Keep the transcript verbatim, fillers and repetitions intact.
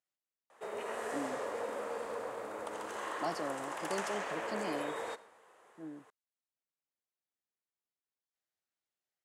음. 맞아. 그건 좀 그렇긴 해. 음.